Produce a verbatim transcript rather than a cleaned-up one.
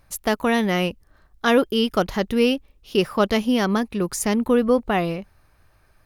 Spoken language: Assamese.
চেষ্টা কৰা নাই আৰু এই কথাটোৱেই শেষত আহি আমাক লোকচান কৰিবও পাৰে।